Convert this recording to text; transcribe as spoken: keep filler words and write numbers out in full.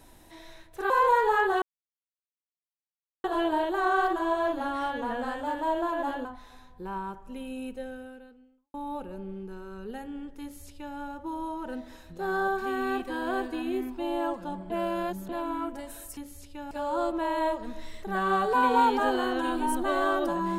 Laat liederen horen, de lente is geboren. De lieder die speelt op de snout is geboren. Laat liederen horen.